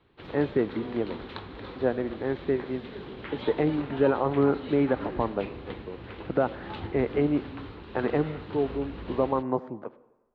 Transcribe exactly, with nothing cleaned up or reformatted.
En sevdiğim yemek. Yani ne bileyim en sevdiğim işte en güzel anı neydi kafanda? Ya da e, en yani en mutlu olduğum zaman nasıldı?